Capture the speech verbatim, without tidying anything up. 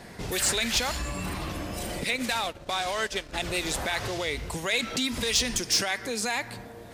with Slingshot. Pinged out by Origin, and they just back away. Great deep vision to track the Zac.